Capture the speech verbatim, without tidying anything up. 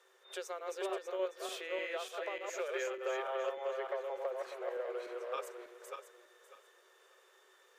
Ce s-a întâmplat tot și ușor, dar muzica fantatică.